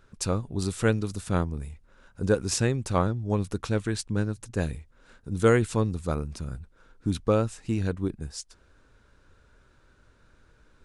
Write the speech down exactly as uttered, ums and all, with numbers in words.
Ta was a friend of the family, and at the same time one of the cleverest men of the day, and very fond of Valentine, whose birth he had witnessed.